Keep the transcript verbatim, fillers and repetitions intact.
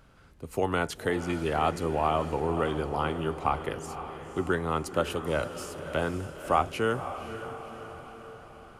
The format's crazy, the odds are wild, but we're ready to line your pockets. We bring on special guests, Ben Frotcher,